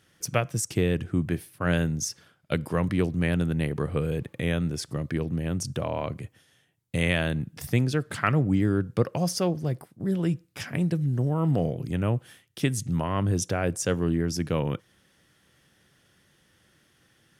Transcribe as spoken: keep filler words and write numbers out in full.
It's about this kid who befriends a grumpy old man in the neighborhood and this grumpy old man's dog. And things are kind of weird, but also like really kind of normal. You know, kid's mom has died several years ago.